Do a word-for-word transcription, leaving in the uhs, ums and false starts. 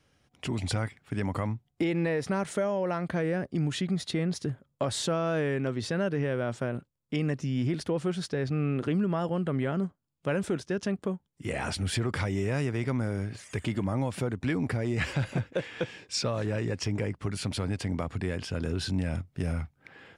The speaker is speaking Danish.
Tusind tak, fordi jeg må komme. En øh, snart fyrre år lang karriere i musikkens tjeneste, og så, øh, når vi sender det her i hvert fald, en af de helt store fødselsdage, sådan rimelig meget rundt om hjørnet. Hvordan føles det at tænke på? Ja, altså nu siger du karriere. Jeg ved ikke, om øh, der gik jo mange år før det blev en karriere. Så jeg, jeg tænker ikke på det som sådan. Jeg tænker bare på det, jeg altid har lavet, siden jeg, jeg